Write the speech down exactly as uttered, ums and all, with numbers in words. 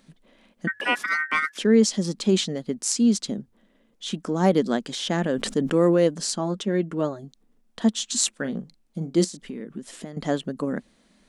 and baffled by the curious hesitation that had seized him, she glided like a shadow to the doorway of the solitary dwelling, touched a spring, and disappeared with phantasmagoric